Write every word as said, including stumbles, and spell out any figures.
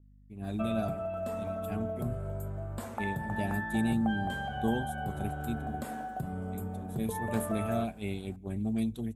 final de la, de la Champions, eh, ya tienen dos o tres títulos. Entonces eso refleja eh, el buen momento que